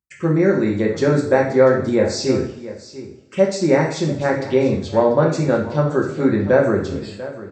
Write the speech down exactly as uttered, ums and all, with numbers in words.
Premier League at Joe's Backyard D F C. Catch the action-packed games while munching on comfort food and beverages.